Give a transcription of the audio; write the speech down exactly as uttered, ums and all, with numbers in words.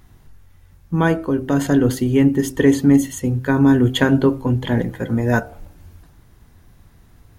Michael pasa los siguientes tres meses en cama luchando contra la enfermedad.